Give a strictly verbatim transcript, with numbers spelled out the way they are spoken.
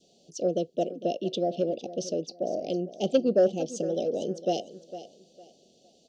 or like what, what each of our favorite episodes were. And I think we both have similar ones, but